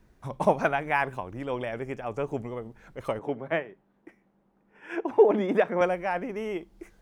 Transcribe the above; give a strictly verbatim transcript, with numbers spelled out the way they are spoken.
พนักงานของที่โรงแรมนี่คือจะเอาเสื้อคลุมไปไปคอยคุมให้โอ้ดีจังพนักงานที่นี่